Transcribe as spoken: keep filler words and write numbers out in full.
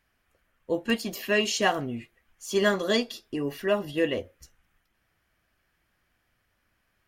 Aux petites feuilles charnues, cylindriques et aux fleurs violettes.